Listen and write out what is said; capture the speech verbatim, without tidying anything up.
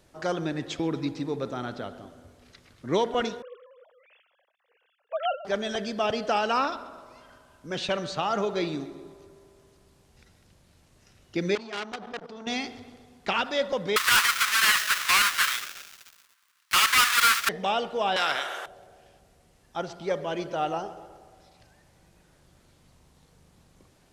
कल मैंने छोड़ दी थी वो बताना चाहता हूं। रो पड़ी, करने लगी बारी ताला मैं शर्मसार हो गई हूं कि मेरी आमद पर तूने काबे को बेचा, इकबाल को आया है। अर्ज किया बारी ताला